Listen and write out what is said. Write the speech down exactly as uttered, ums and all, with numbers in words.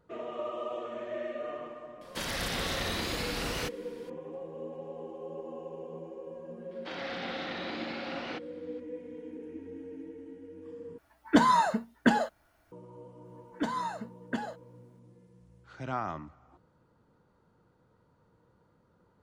Chrám.